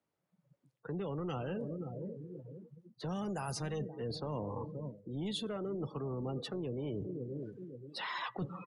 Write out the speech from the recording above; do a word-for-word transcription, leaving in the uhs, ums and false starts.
근데 어느 날, 저 나사렛에서 예수라는 허름한 청년이 자꾸